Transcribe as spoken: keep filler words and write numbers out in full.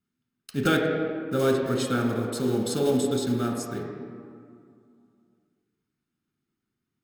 Итак, давайте прочитаем этот псалом. Псалом сто семнадцатый.